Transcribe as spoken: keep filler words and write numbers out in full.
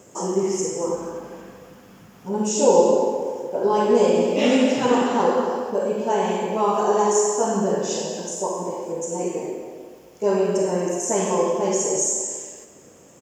to lucid one. And I'm sure that, like me, you cannot help but be playing rather a less fun version of Spot the Difference lately, going to those same old places